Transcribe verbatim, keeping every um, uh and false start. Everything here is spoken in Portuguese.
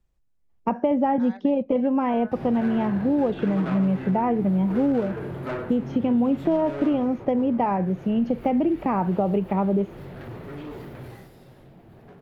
Apesar de Ah, que teve uma época na minha rua, aqui na, na minha cidade, na minha rua, que tinha muita criança da minha idade, assim, a gente até brincava, igual brincava desse